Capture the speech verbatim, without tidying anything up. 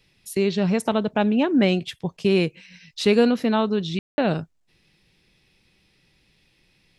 seja restaurada para minha mente, porque chega no final do dia,